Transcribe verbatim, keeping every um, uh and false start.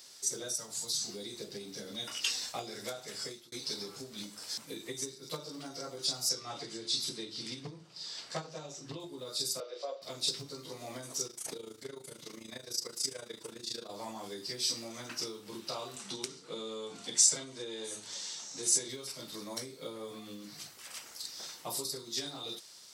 Sau au fost fugărite pe internet, alergate, hăituite de public. Toată lumea întreabă ce a însemnat exercițiul de echilibru. Cartea, blogul acesta, de fapt, a început într-un moment uh, greu pentru mine, despărțirea de colegii de la Vama Veche și un moment uh, brutal, dur, uh, extrem de, de serios pentru noi. Uh, a fost Eugen alături